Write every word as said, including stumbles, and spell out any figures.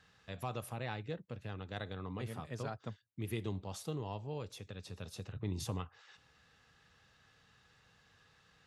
eh, vado a fare Eiger perché è una gara che non ho mai fatto, esatto. Mi vedo un posto nuovo, eccetera, eccetera, eccetera. Quindi insomma